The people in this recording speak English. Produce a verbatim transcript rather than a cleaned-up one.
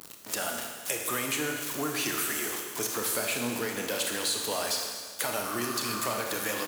Done. At Grainger, we're here for you with professional-grade industrial supplies. Count on real-time product availability.